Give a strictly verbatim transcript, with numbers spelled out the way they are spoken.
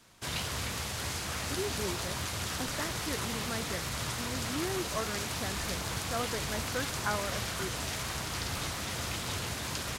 Can you believe it? I sat here eating my drink and was nearly ordering champagne to celebrate my first hour of freedom.